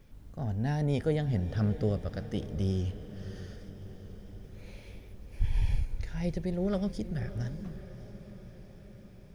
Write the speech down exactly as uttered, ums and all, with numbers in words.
ก่อนหน้านี้ก็ยังเห็นทำตัวปกติดีใครจะไปรู้เราก็คิดแบบนั้น